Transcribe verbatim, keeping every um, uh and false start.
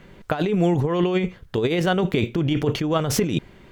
কালি মোৰ ঘৰলৈ তয়ে জানো কেকটো দি পঠিওৱা নাছিলি